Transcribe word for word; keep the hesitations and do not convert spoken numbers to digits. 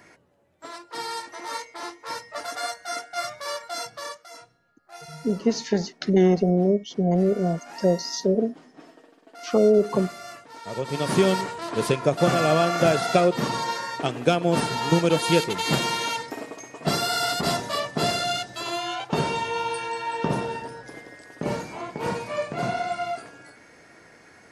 This physically removes many of the cells from the compound. A continuación, desencajona la banda Scout Angamos número siete.